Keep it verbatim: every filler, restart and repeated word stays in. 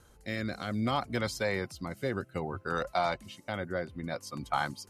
And I'm not going to say it's my favorite coworker because uh, she kind of drives me nuts sometimes.